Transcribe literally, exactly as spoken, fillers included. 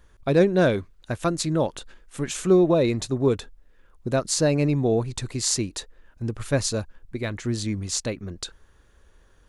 "I don't know. I fancy not, for it flew away into the wood." Without saying any more, he took his seat, and the Professor began to resume his statement.